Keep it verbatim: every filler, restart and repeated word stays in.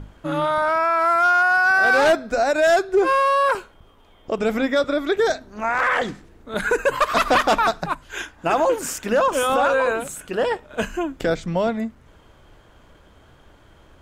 Jeg er redd, jeg er redd. Jeg treffer ikke, jeg treffer ikke. Nei! Det er vanskelig, ass. Det er vanskelig. Cash money.